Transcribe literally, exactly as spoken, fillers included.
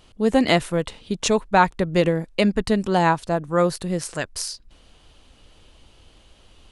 With an effort, he choked back the bitter, impotent laugh that rose to his lips.